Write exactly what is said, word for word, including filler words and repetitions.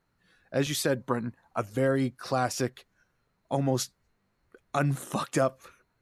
as you said, Brenton, a very classic, almost unfucked up